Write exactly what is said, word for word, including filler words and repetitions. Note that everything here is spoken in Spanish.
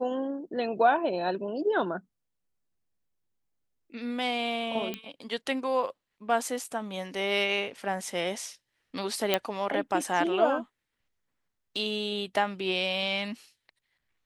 algún lenguaje, algún idioma? Me, yo tengo bases también de francés. Me gustaría como ¡Ay, qué chiva! repasarlo y también